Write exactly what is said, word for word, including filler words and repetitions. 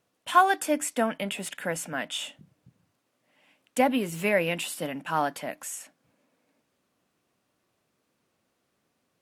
Politics don't interest Chris much. Debbie is very interested in politics.